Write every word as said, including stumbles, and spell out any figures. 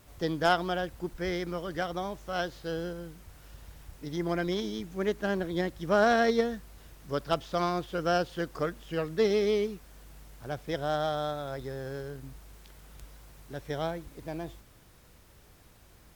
Tendard malade coupé me regarde en face. Il dit, mon ami, vous n'êtes un rien qui vaille. Votre absence va se coller sur le dé à la ferraille. La ferraille est un instrument.